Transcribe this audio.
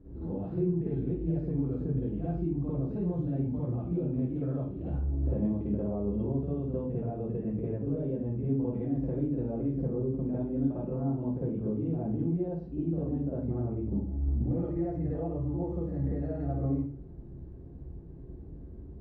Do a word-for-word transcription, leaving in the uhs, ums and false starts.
Coagente Helvetia Seguros en Benicàssim conocemos la información meteorológica. Tenemos intervalos nubosos, doce grados de temperatura y atención porque en este veinte de abril se produce un cambio en el patrón atmosférico. Llegan lluvias y tormentas y magnitud. Buenos días, intervalos nubosos en general en la provincia.